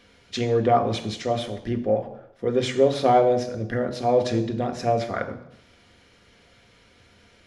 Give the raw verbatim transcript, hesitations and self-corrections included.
Jing were doubtless mistrustful people, for this real silence and apparent solitude did not satisfy them.